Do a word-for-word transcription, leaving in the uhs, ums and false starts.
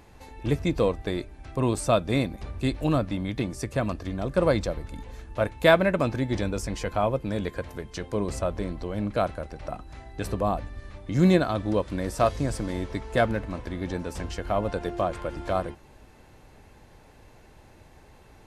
ਲਿਖਤੀ ਤੌਰ ਤੇ ਭਰੋਸਾ ਦੇਣ ਕਿ ਉਨ੍ਹਾਂ ਦੀ ਮੀਟਿੰਗ ਸਿੱਖਿਆ ਮੰਤਰੀ ਨਾਲ ਕਰਵਾਈ ਜਾਵੇਗੀ। ਪਰ ਕੈਬਨਿਟ ਮੰਤਰੀ ਗਜਿੰਦਰ ਸਿੰਘ ਸ਼ੇਖਾਵਤ ਨੇ ਲਿਖਤ ਵਿੱਚ ਭਰੋਸਾ ਦੇਣ ਤੋਂ ਇਨਕਾਰ ਕਰ ਦਿੱਤਾ, ਜਿਸ ਤੋਂ ਬਾਅਦ ਯੂਨੀਅਨ ਆਗੂ ਆਪਣੇ ਸਾਥੀਆਂ ਸਮੇਤ ਕੈਬਨਿਟ ਮੰਤਰੀ ਗਜਿੰਦਰ ਸਿੰਘ ਸ਼ੇਖਾਵਤ ਅਤੇ ਭਾਜਪਾ ਅਧਿਕਾਰੀ